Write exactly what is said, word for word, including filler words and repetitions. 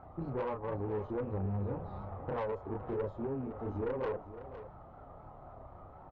de les resolucions emeses per a l'estructuració i difusió de la